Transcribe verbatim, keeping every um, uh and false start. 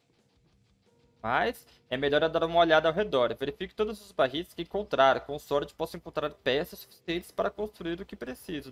Mas é melhor dar uma olhada ao redor. Verifique todos os barris que encontrar. Com sorte posso encontrar peças suficientes para construir o que preciso.